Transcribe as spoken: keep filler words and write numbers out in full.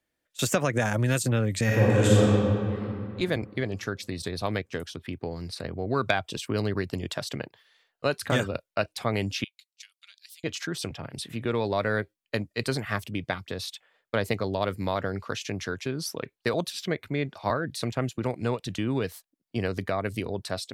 So stuff like that. I mean, that's another example. Even even in church these days, I'll make jokes with people and say, well, we're Baptist. We only read the New Testament. Well, that's kind yeah. of a, a tongue-in-cheek joke, but I think it's true sometimes. If you go to a lot of, and it doesn't have to be Baptist, but I think a lot of modern Christian churches, like the Old Testament can be hard. Sometimes we don't know what to do with, you know, the God of the Old Testament.